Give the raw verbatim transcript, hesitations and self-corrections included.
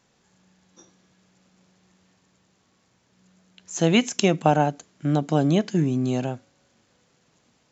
советский аппарат на планету венера